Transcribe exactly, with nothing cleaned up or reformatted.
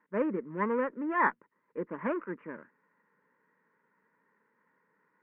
They didn't want to let me up. It's a handkerchief.